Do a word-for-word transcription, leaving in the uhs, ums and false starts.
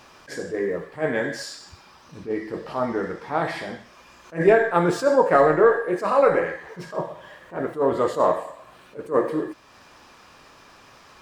It's a day of penance, a day to ponder the Passion. And yet, on the civil calendar, it's a holiday. So, kind of throws us off. It throws,